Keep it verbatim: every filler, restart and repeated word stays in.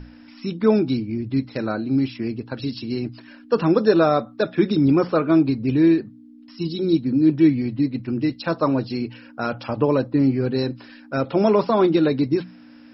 시경기 유두 텔라 링미 쉐기 탑시치기 또 당고들라 딱 벽이 니마 살강기 딜 시징이 그누드 유두기 좀데 차장와지 아 차도라 된 요래 정말로 상황이라기